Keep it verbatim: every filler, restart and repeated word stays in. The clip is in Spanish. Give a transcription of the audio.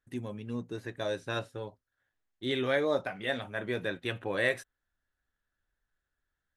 Último minuto, ese cabezazo. Y luego también los nervios del tiempo extra.